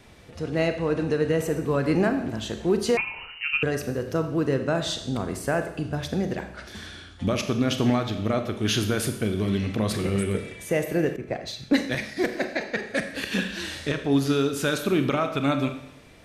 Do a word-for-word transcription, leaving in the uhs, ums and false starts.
Turneje povodom devedeset godina naše kuće. Želi smo da to bude baš Novi Sad i baš nam je drago. Baš kod nešto mlađeg brata koji je šezdeset pet godina proslavio ove godine. Sestra da ti kažem. E pa uz sestru i brata nadam